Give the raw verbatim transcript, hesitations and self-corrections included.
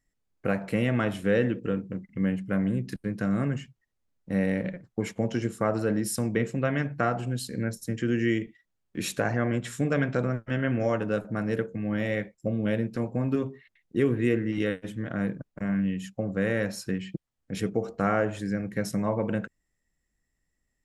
Para quem é mais velho, pra- pra- pelo menos para mim, trinta anos, é, os contos de fadas ali são bem fundamentados nesse, nesse sentido de estar realmente fundamentado na minha memória, da maneira como é, como era. Então, quando eu vi ali as, a- as conversas, as reportagens dizendo que essa nova Branca